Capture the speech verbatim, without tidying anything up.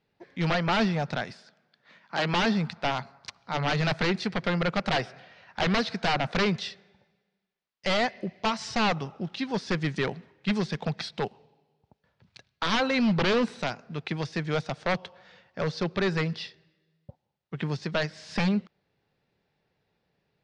e uma imagem atrás. A imagem que está, a imagem na frente e o papel em branco atrás. A imagem que está na frente é o passado, o que você viveu, o que você conquistou. A lembrança do que você viu essa foto é o seu presente, porque você vai sempre